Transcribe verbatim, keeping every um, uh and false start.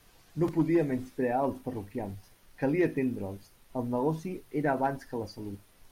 No podia menysprear els parroquians: calia atendre'ls; el negoci era abans que la salut.